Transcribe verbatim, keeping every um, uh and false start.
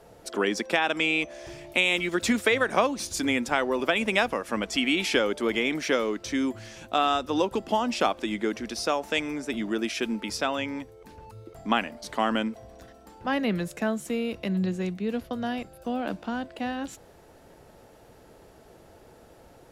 It's Grey's Academy, and you have two favorite hosts in the entire world, if anything ever, from a T V show to a game show to uh, the local pawn shop that you go to to sell things that you really shouldn't be selling. My name is Carmen. My name is Kelsey, and it is a beautiful night for a podcast.